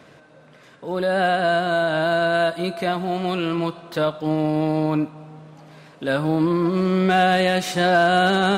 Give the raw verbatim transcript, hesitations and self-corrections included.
أولئك هم المتقون لهم ما يشاءون